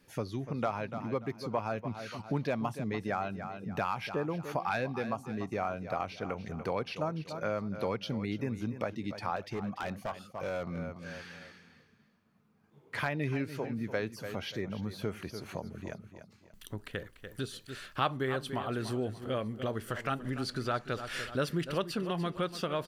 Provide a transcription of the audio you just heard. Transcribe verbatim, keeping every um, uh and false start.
versuchen, da halt einen Überblick zu behalten und der massenmedialen Darstellung, vor allem der massenmedialen Darstellung in Deutschland. Ähm, deutsche Medien sind bei Digitalthemen einfach ähm, keine Hilfe, um die Welt zu verstehen, um es höflich zu formulieren. Okay, das haben wir jetzt mal alle so, ähm, glaube ich, verstanden, wie du es gesagt hast. Lass mich trotzdem noch mal kurz darauf